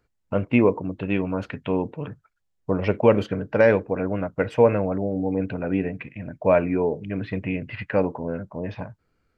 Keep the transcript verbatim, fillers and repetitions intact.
antigua, como te digo, más que todo por, por los recuerdos que me traigo, por alguna persona o algún momento en la vida en que, en la cual yo, yo me siento identificado con, con esa,